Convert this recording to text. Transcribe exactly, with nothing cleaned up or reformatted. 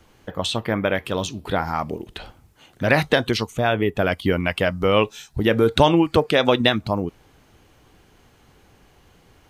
a szakemberekkel az ukrán háborút. Mert rettentő sok felvételek jönnek ebből, hogy ebből tanultok-e, vagy nem tanult.